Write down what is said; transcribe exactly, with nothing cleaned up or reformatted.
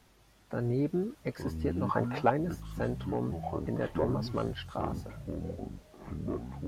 Daneben existiert noch ein kleines Zentrum in der Thomas-Mann-Straße.